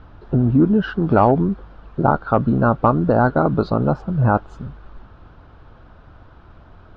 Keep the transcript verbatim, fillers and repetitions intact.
Im jüdischen Glauben lag Rabbiner Bamberger besonders am Herzen.